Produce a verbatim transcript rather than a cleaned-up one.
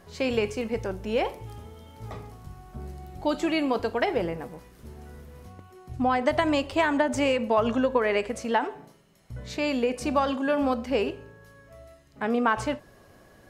সেই লেচির ভেতর দিয়ে কচুরির মতো করে বেলে নেব। ময়দাটা মেখে আমরা যে বলগুলো করে রেখেছিলাম সেই লেচি বলগুলোর মধ্যেই আমি মাছের